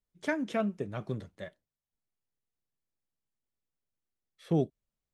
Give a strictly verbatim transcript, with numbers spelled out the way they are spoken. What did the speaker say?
キャンキャンって鳴くんだって。そう。